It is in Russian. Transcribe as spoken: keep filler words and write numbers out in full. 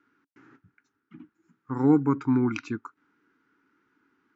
робот мультик